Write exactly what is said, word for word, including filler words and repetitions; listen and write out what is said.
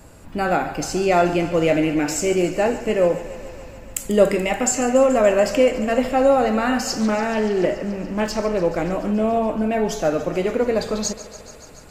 Nada, que sí, alguien podía venir más serio y tal, pero lo que me ha pasado, la verdad es que me ha dejado además mal, mal sabor de boca, no, no, no me ha gustado, porque yo creo que las cosas